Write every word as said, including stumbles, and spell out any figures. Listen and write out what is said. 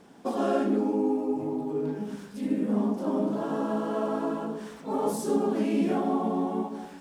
Nous, tu entendras en souriant.